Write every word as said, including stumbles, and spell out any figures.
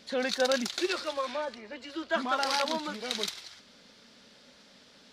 छड़ी करली देखो मामा दे जिसु तक